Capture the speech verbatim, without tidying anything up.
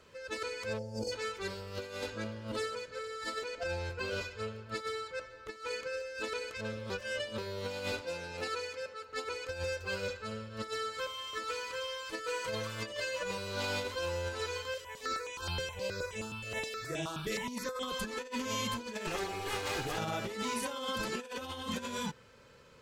Y'a bénisant tous les lits, tous les langues, y'a bénisant tous les langues.